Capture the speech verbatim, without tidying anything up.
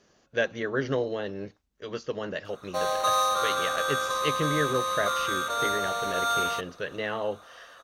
that the original one, it was the one that helped me the best. But yeah, it's it can be a real crapshoot figuring out the medications. But now